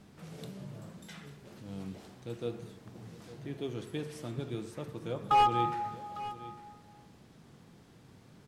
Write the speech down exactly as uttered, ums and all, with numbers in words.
Tātad divtūkstoš piecpadsmitā. gada divdesmit astotajā oktobrī